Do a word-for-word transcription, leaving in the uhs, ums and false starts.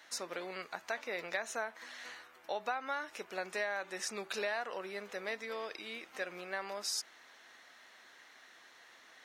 Sobre un ataque en Gaza, Obama que plantea desnuclear Oriente Medio y terminamos